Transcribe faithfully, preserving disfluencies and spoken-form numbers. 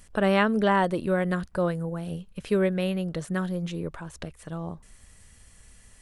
But I am glad that you are not going away. If your remaining does not injure your prospects at all.